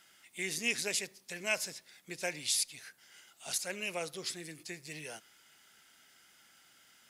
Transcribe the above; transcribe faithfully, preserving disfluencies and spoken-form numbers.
Из них, значит, тринадцать металлических, остальные воздушные винты деревянные.